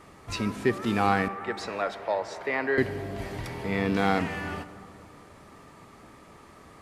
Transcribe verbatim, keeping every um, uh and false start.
nineteen fifty-nine Gibson Les Paul Standard, and uh,